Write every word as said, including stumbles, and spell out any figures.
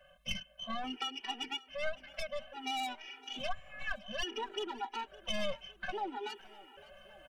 本当に風が強くてですね、気温がじゅうごどもあって、雲もなく、